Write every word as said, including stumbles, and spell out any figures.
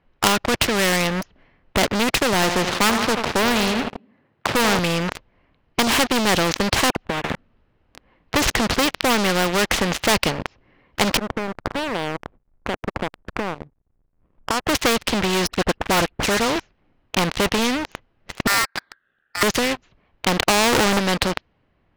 aquaterrariums that neutralizes harmful chlorine, chloramines, and heavy metals in tap water. This complete formula works in seconds and contains chlorines that protect skin. AquaSafe can be used with aquatic turtles, amphibians, lizards, and all ornamental